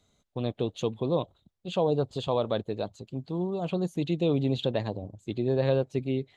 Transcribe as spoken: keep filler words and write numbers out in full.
কোনো একটা উৎসব হলো, তো সবাই যাচ্ছে, সবার বাড়িতে যাচ্ছে, কিন্তু আসলে সিটিতে ওই জিনিসটা দেখা যায় না। সিটিতে দেখা যাচ্ছে কি